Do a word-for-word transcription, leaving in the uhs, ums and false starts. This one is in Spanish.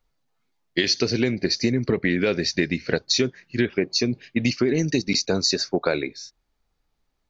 Estas lentes tienen propiedades de difracción y reflexión y diferentes distancias focales.